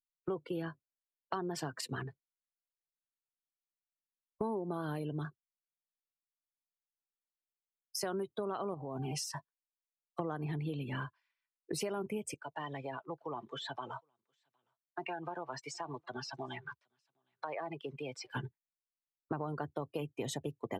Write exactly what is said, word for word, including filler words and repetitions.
Lukija Anna Saksman. Muu maailma. Se on nyt tuolla olohuoneessa. Ollaan ihan hiljaa. Siellä on tietsikka päällä ja lukulampussa valo. Mä käyn varovasti sammuttamassa molemmat. Tai ainakin tietsikan. Mä voin katsoa keittiössä pikkutelevisiosta.